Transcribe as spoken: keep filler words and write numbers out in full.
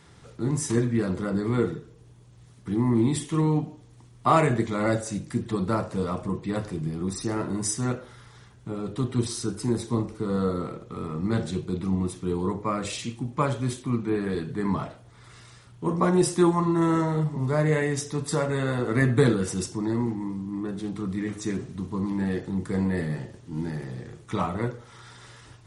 În Serbia, într-adevăr, primul ministru are declarații câteodată apropiate de Rusia, însă totuși să țineți cont că merge pe drumul spre Europa și cu pași destul de, de mari. Orban este un... Ungaria este o țară rebelă, să spunem, merge într-o direcție, după mine, încă neclară.